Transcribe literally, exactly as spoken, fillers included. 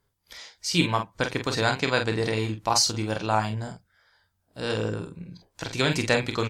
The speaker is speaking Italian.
Sì, ma perché poi se anche vai a vedere il passo di Verlaine, eh, praticamente i tempi con